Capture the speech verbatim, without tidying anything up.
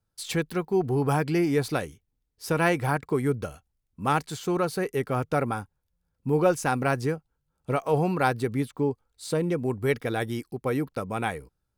क्षेत्रको भूभागले यसलाई सराइघाटको युद्ध, मार्च सोह्र सय एकहत्तरमा मुगल साम्राज्य र अहोम राज्यबिचको सैन्य मुठभेडका लागि उपयुक्त बनायो।